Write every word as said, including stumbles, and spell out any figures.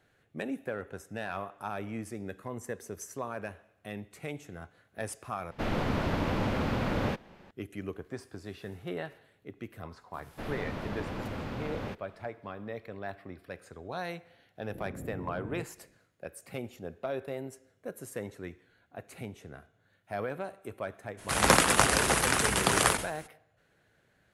Many therapists now are using the concepts of slider and tensioner as part of it. If you look at this position here, it becomes quite clear. In this position here, if I take my neck and laterally flex it away, and if I extend my wrist, that's tension at both ends, that's essentially a tensioner. However, if I take my neck and bring the wrist back,